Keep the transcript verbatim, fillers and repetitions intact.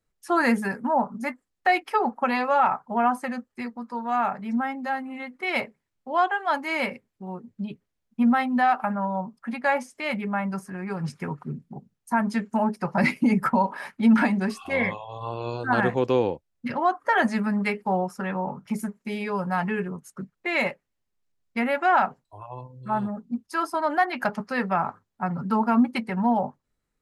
そうです。もう絶対今日これは終わらせるっていうことは、リマインダーに入れて、終わるまで、こう、リ、リマインダー、あの、繰り返してリマインドするようにしておく。こうさんじゅっぷんおきとかに、こう、リマインドして、はあ、なるはい。ほど。で、終わったら自分でこう、それを消すっていうようなルールを作って、やれば、ああ、あの、一応その何か、例えば、あの、動画を見てても、